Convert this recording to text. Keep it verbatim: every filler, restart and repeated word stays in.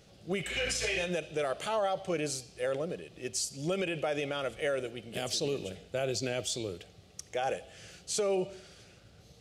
We could say then that, that our power output is air limited. It's limited by the amount of air that we can get. Absolutely. That is an absolute. Got it. So